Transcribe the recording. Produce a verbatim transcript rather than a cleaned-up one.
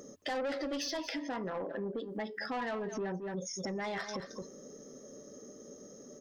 Gelwir dyfeisiau cyfrannol yn feicroelyddion systemau allyrchu.